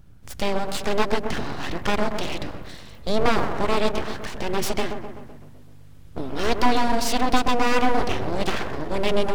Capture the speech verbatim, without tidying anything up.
つてを聞かなかったは悪かろうけれど、今怒られては型なしだ。お前という後ろ盾があるのでおいら大船に乗